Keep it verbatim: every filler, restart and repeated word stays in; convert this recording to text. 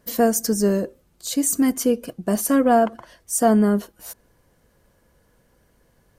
refers to the schismatic Basarab, son of